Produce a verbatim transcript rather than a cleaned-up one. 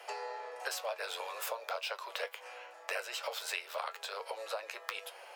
Es war der Sohn von Pachacutec, der sich auf See wagte, um sein Gebiet